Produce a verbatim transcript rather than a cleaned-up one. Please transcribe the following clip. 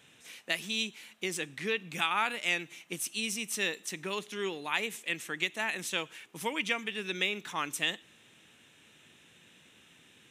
that he is a good God, and it's easy to, to go through life and forget that. And so before we jump into the main content,